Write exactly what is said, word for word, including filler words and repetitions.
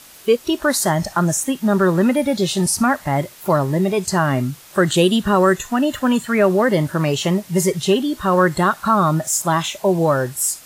fifty percent on the Sleep Number limited edition smart bed for a limited time. For J D Power twenty twenty-three award information, visit j d power dot com slash awards.